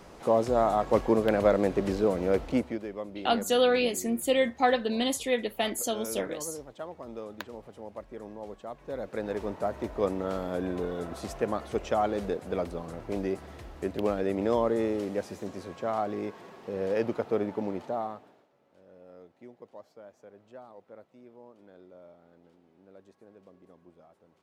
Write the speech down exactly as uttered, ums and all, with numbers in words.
Cosa ha qualcuno che ne ha veramente bisogno e chi più dei bambini. Auxiliary is considered part of the Ministry of Defense Civil Service. Cosa che facciamo quando diciamo facciamo partire un nuovo chapter è prendere i contatti con il sistema sociale de, della zona, quindi il Tribunale dei minori, gli assistenti sociali, eh, educatori di comunità, eh, chiunque possa essere già operativo nel, nella gestione del bambino abusato.